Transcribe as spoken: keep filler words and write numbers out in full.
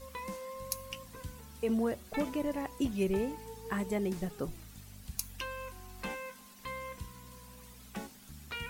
Ĩmwe kuongerera igĩrĩ anja nĩ ithatũ.